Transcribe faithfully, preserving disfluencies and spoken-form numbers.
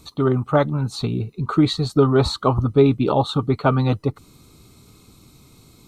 during pregnancy increases the risk of the baby also becoming addicted.